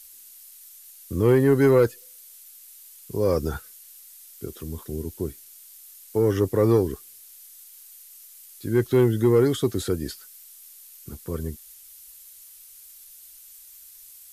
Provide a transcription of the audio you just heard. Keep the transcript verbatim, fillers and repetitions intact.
Но и не убивать. Ладно. Петр махнул рукой. Позже продолжу. Тебе кто-нибудь говорил, что ты садист? Напарник